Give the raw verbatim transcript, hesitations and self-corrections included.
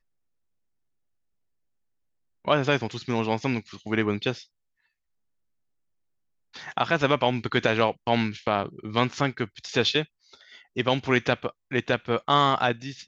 Ouais, c'est ça, ils sont tous mélangés ensemble, donc faut trouver les bonnes pièces. Après, ça va, par exemple, que t'as genre, par exemple, je sais pas, vingt-cinq petits sachets. Et par exemple, pour l'étape, l'étape un à dix